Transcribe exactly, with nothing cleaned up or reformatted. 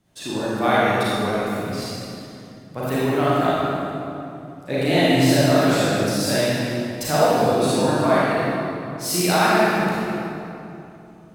who were invited to the wedding feast, but they would not come. Again he sent other servants, saying, Tell those who are invited, see, I have